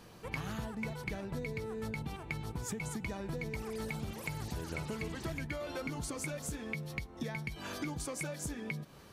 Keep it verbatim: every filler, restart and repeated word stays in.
All the hot girl them, sexy girl them. I love it when the girl them look so sexy. Yeah, look so sexy.